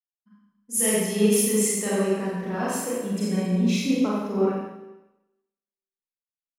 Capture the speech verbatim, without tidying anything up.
Задействуй световые контрасты и динамичные повторы.